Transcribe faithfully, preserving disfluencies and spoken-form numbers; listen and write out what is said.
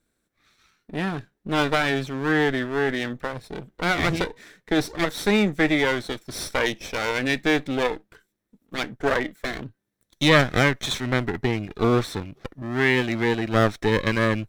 Yeah, no, that is really, really impressive. Because uh, I've seen videos of the stage show, and it did look like great fun. Yeah, I just remember it being awesome. Really, really loved it. And then